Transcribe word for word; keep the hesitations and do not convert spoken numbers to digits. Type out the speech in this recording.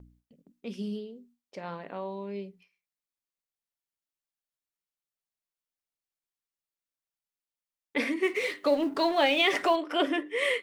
Ý, trời ơi. Cũng cũng ấy nhá, cũng cứ